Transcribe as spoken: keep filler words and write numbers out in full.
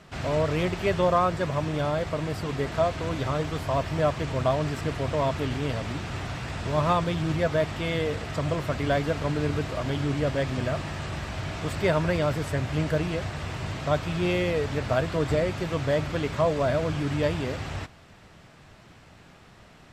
और रेड के दौरान जब हम यहाँ आए परमेश्वर देखा तो यहाँ जो साथ में आपके गोडाउन जिसके फ़ोटो आपने लिए हैं अभी, वहाँ हमें यूरिया बैग के चंबल फर्टिलाइज़र कंपनी में हमें यूरिया बैग मिला। उसके हमने यहाँ से सैम्पलिंग करी है ताकि ये निर्धारित हो जाए कि जो बैग पे लिखा हुआ है वो यूरिया ही है।